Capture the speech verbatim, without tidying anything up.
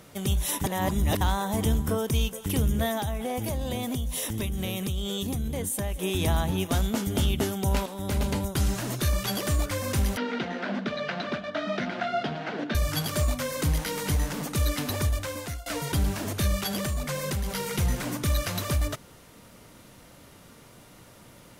ആരും കൊതിക്കുന്ന അഴകല്ലേ നീ പെണ്ണെ, നീ എന്റെ സഖിയായി വന്നിടുമോ?